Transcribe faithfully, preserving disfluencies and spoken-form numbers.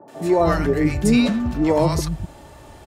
If you are under eighteen, you also